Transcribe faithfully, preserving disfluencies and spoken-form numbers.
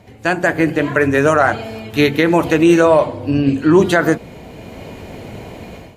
Tanta gente emprendedora que, que hemos tenido mmm, luchas de